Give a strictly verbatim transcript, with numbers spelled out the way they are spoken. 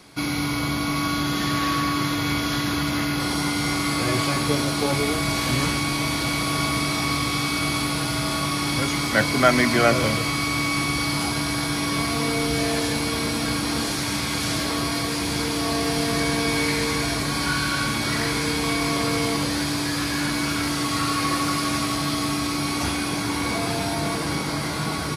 Meg tudnám még billenteni?